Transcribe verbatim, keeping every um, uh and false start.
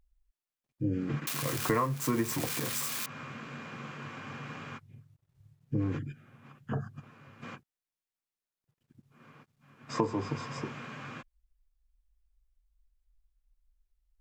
うん、グランツーリスモってやつ。うん。そうそうそうそうそう。